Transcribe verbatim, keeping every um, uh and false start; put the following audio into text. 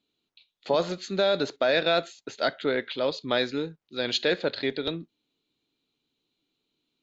Vorsitzender des Beirats ist aktuell Klaus Meisel, seine Stellvertreterin